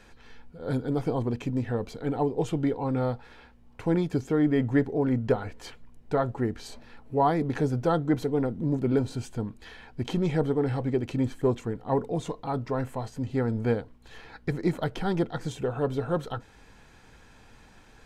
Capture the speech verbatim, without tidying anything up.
and, and nothing else but the kidney herbs. And I would also be on a twenty to thirty day grape only diet, dark grapes. Why? Because the dark grapes are going to move the lymph system. The kidney herbs are going to help you get the kidneys filtering. I would also add dry fasting here and there. If, if I can't get access to the herbs, the herbs are